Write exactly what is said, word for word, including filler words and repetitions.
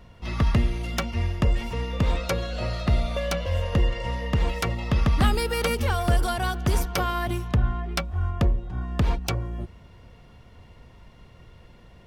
Now me be the girl we go rock this party.